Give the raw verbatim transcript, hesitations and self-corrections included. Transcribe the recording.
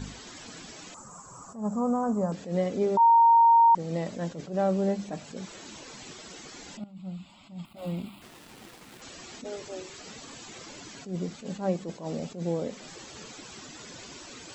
なんか東南アジアってね、言うよね、なんかグラブでしたっけ？うんうんうんうん。いいですね。タイとかもすごい